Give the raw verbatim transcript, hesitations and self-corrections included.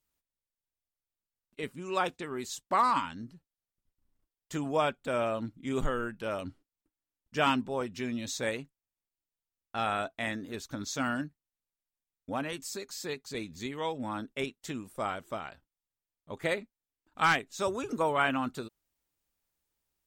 if you like to respond to what um, you heard um, John Boyd Junior say uh, and his concern, one eight six six, eight zero one, eight two five five. Okay? All right, so we can go right on to the